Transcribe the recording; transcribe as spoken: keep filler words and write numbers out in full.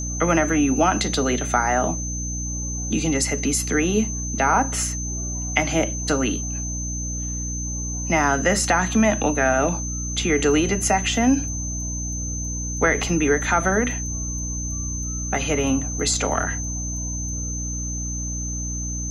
or whenever you want to delete a file, you can just hit these three dots and hit delete. Now this document will go to your deleted section where it can be recovered by hitting restore.